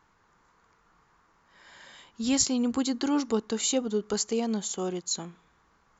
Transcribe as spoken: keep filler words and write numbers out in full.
если не будет дружба то все будут постоянно ссориться